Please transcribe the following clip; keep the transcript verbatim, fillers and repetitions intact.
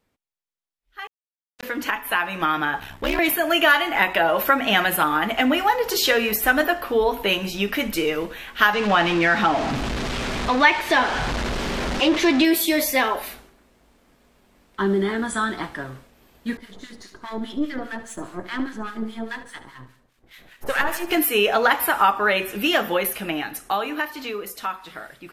From Tech Savvy Mama. We recently got an Echo from Amazon and we wanted to show you some of the cool things you could do having one in your home. Alexa, introduce yourself. I'm an Amazon Echo. You can choose to call me either Alexa or Amazon in the Alexa app. So as you can see, Alexa operates via voice commands. All you have to do is talk to her. You